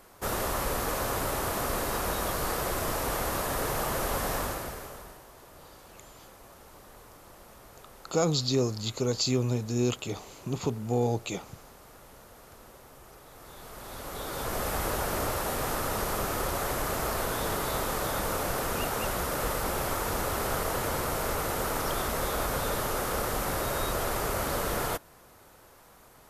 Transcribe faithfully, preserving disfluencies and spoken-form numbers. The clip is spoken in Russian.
Как сделать декоративные дырки на футболке?